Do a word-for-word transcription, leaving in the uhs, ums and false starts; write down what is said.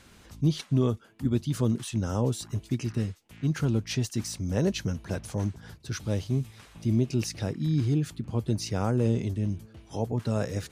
Nicht nur über die von Synaos entwickelte Intralogistics Management Platform zu sprechen, die mittels K I hilft, die Potenziale in den Roboter F